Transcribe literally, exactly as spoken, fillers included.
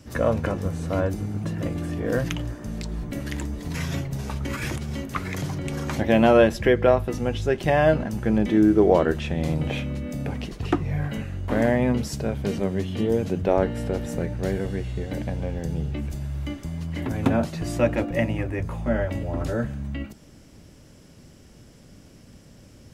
gunk on the sides of the tanks here. Okay, now that I scraped off as much as I can, I'm gonna do the water change. Bucket here. Aquarium stuff is over here, the dog stuff's like right over here and underneath. Try not to suck up any of the aquarium water.